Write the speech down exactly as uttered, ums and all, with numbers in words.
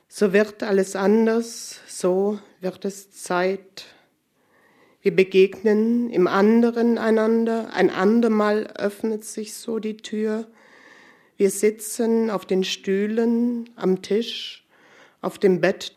So wird alles anders, so wird es Zeit. Wir begegnen im anderen einander, ein andermal öffnet sich so die Tür. Wir sitzen auf den Stühlen, am Tisch, auf dem Bett